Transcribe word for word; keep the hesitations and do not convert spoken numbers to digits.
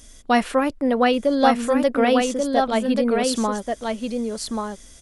Why frighten away the love and the graces that lie hid in your smile? That lie hid in your smile.